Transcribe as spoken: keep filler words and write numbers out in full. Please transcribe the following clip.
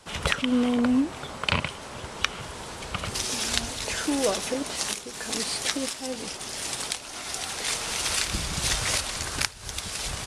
too many. Two of it becomes too heavy.